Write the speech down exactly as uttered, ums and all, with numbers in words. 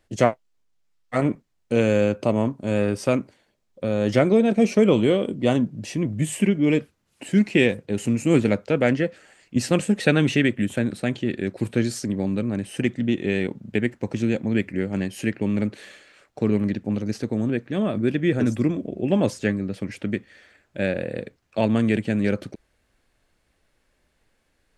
Can, e, tamam. E, sen e, Django oynarken şöyle oluyor. Yani şimdi bir sürü böyle Türkiye e, sunucusuna özel hatta bence insanlar sürekli senden bir şey bekliyor. Sen sanki e, kurtarıcısın gibi onların. Hani sürekli bir e, bebek bakıcılığı yapmanı bekliyor. Hani sürekli onların koridoruna gidip onlara destek olmanı bekliyor ama böyle bir hani durum olamaz Jungle'da sonuçta bir e, alman gereken yaratık